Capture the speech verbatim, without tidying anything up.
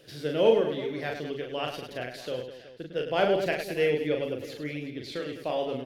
This is an overview. We have to look at lots of text. So the, the Bible text today will be up on the screen. You can certainly follow them